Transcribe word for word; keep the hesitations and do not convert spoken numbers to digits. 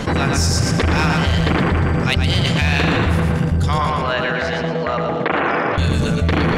That's about it. I did have call letters in the level, but I removed them.